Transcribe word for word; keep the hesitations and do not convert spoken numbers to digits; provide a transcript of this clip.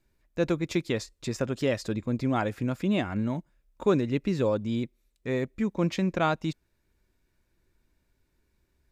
dato che ci è, chiesto, ci è stato chiesto di continuare fino a fine anno con degli episodi eh, più concentrati